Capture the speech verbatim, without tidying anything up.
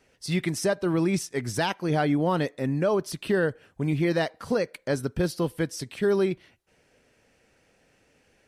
So you can set the release exactly how you want it and know it's secure when you hear that click as the pistol fits securely